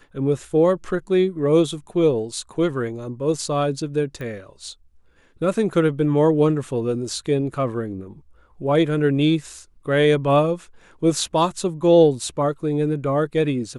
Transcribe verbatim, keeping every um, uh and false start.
and with four prickly rows of quills quivering on both sides of their tails. Nothing could have been more wonderful than the skin covering them, white underneath, gray above, with spots of gold sparkling in the dark eddies